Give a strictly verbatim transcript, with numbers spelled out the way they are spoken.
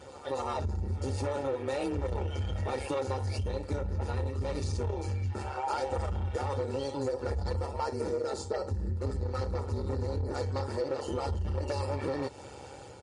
Klar, ich höre nur Mango, weißt du, was ich denke? Nein, ich nicht so. Alter, ja, dann legen wir vielleicht einfach mal die Räder statt. Ich nehme einfach die Gelegenheit, mach Hater platt. Und darum bin ich